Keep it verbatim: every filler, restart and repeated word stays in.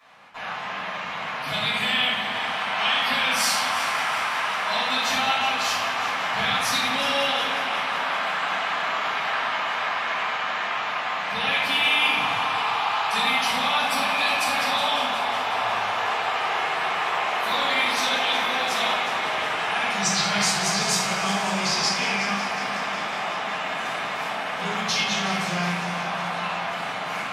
Cunningham, Akers on the charge, bouncing ball. Blakey, did he try to get tackle on? Oh, he certainly was up. Akers' pace was just phenomenal. He's just getting up. Little ginger up there.